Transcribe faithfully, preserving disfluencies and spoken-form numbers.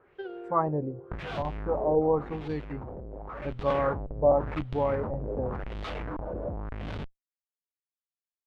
Finally, after hours of waiting, the guard bade the boy enter.